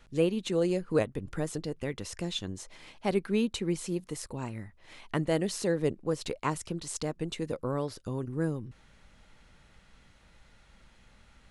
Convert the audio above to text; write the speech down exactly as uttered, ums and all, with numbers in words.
Lady Julia, who had been present at their discussions, had agreed to receive the squire, and then a servant was to ask him to step into the Earl's own room.